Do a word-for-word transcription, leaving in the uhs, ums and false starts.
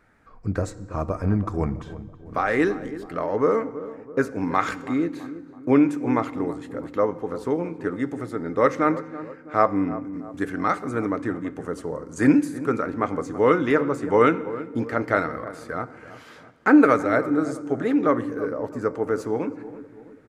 Und das habe einen Grund. Weil, wie ich glaube, es um Macht geht und um Machtlosigkeit. Ich glaube, Professoren, Theologieprofessoren in Deutschland haben sehr viel Macht. Also wenn sie mal Theologieprofessor sind, können sie eigentlich machen, was sie wollen, lehren, was sie wollen. Ihnen kann keiner mehr was. Ja. Andererseits, und das ist das Problem, glaube ich, auch dieser Professoren,